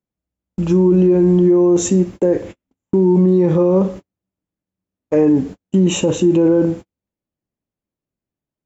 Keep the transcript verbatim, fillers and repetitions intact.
Julian Yeo See Teck, Foo Mee Har, and T Sasitharan.